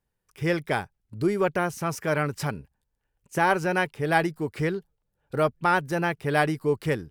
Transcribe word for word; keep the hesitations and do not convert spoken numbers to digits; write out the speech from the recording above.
खेलका दुईवटा संस्करण छन्, चारजना खेलाडीको खेल र पाँचजना खेलाडीको खेल।